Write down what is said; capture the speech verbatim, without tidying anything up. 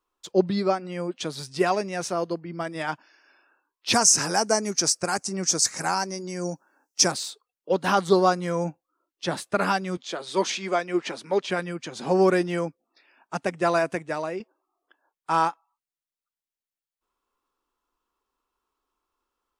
obývaniu, čas vzdialenia sa od obývania, čas hľadaniu, čas tráteniu, čas chráneniu, čas odhadzovaniu, čas trhaniu, čas zošívaniu, čas mlčaniu, čas hovoreniu a tak ďalej a tak ďalej. A